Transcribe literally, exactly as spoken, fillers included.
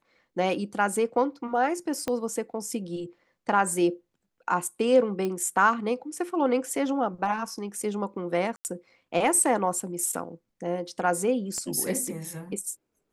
né? E trazer quanto mais pessoas você conseguir trazer a ter um bem-estar, nem como você falou, nem que seja um abraço, nem que seja uma conversa, essa é a nossa missão, né? De trazer Com isso, esse, certeza. esse